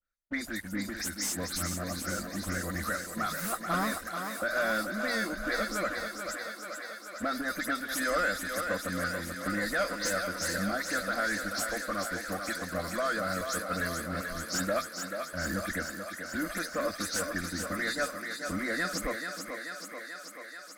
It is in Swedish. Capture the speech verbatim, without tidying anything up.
Inte riktigt business slåss mellan en kollega och din chef. Men det är ju uppdelat för det. Men det jag tycker att du ska göra är att du ska prata med en kollega och säga att jag märker att det här är inte på toppen, att det är tråkigt och bla bla. Jag är uppsatt på det och med sida. Jag tycker att du ska alltså säga till din kollega. Kollegan som pratar.